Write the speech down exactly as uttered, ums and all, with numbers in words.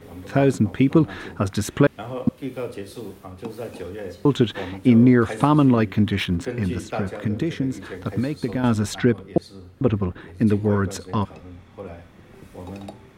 thousand people as displaced resulted in near famine-like conditions in the Strip, conditions that make the Gaza Strip inhabitable, in the words of